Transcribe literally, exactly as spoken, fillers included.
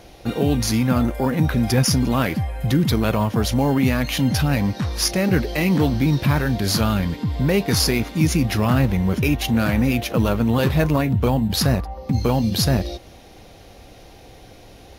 An old xenon or incandescent light, due to L E D offers more reaction time, standard angled beam pattern design, make a safe easy driving with H nine H eleven L E D headlight bulb set, bulb set.